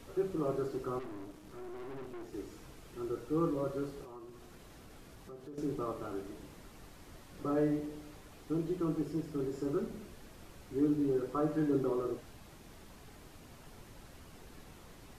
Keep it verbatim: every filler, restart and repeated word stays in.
fifth largest economy on a nominal basis and the third largest on purchasing power parity. By twenty twenty-six twenty-seven, we will be a five trillion dollars